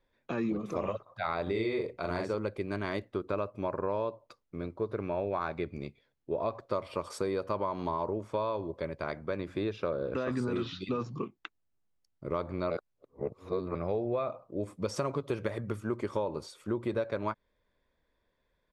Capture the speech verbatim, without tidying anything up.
ايوه طبعا. واتفرجت عليه، انا عايز اقول لك ان انا عدته ثلاث مرات من كتر ما هو عاجبني. واكتر شخصية طبعا معروفة وكانت عجباني فيه ش- راجنر شخصية مين؟ لوسبروك. راجنر. من هو وف... بس انا ما كنتش بحب فلوكي خالص. فلوكي ده كان واحد